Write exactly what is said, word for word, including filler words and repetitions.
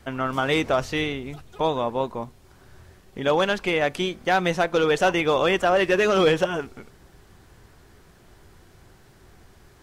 normalito, así, poco a poco. Y lo bueno es que aquí ya me saco el V SAT y digo, oye chavales, ya tengo el V SAT.